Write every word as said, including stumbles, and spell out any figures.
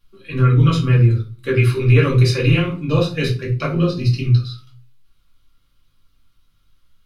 en algunos medios, que difundieron que serían dos espectáculos distintos.